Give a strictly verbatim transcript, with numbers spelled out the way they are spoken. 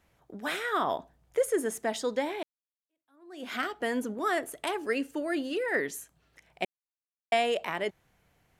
Wow, this is a special day. It only happens once every four years. And they added